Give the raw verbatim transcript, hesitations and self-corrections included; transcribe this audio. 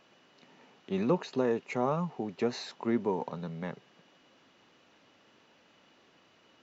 IT looks like A child who just scribbled on A map